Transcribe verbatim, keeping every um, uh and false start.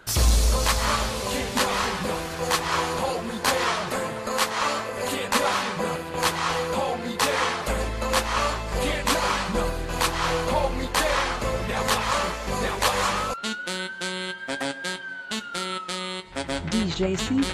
D J C